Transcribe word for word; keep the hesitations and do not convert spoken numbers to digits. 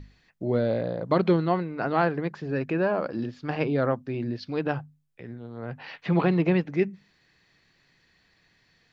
وبرضه من نوع من انواع الريميكس زي كده اللي اسمها ايه يا ربي، اللي اسمه ايه ده، ال- في مغني جامد جدا.